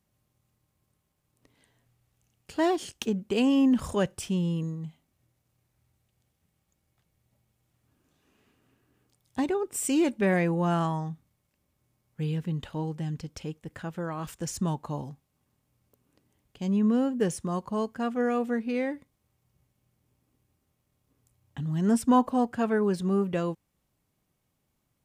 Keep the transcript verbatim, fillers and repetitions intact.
Clell Gidain Chwatin. I don't see it very well. Riovin told them to take the cover off the smoke hole. Can you move the smoke hole cover over here? And when the smoke hole cover was moved over,